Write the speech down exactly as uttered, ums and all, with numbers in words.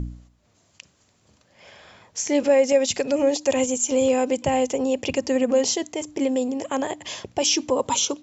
Слепая девочка думает, что родители ее обитают. Они ей приготовили большой тест пельменей. Она пощупала, пощупала.